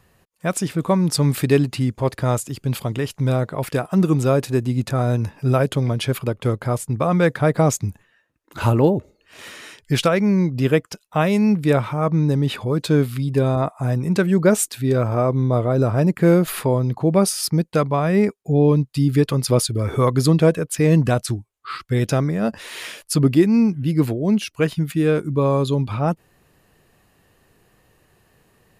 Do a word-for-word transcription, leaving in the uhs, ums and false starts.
Herzlich willkommen zum Fidelity Podcast. Ich bin Frank Lechtenberg. Auf der anderen Seite der digitalen Leitung mein Chefredakteur Carsten Barmbek. Hi Carsten. Hallo. Wir steigen direkt ein. Wir haben nämlich heute wieder einen Interviewgast. Wir haben Mareile Heinecke von Cobas mit dabei und die wird uns was über Hörgesundheit erzählen. Dazu später mehr. Zu Beginn, wie gewohnt, sprechen wir über so ein paar